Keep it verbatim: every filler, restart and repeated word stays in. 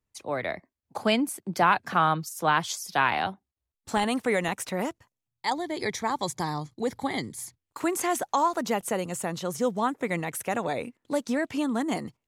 order. Quince.com slash style. Planning for your next trip? Elevate your travel style with Quince. Quince has all the jet-setting essentials you'll want for your next getaway, like European linen,